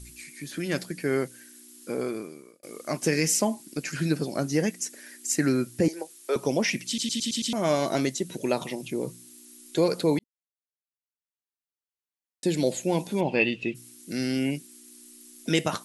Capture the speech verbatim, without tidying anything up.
tu, tu soulignes un truc euh, euh, intéressant, tu le soulignes de façon indirecte, c'est le paiement. Euh, quand moi je suis petit, un, un métier pour l'argent, tu vois. Toi, toi oui. Tu sais, je m'en fous un peu en réalité. Mmh. Mais par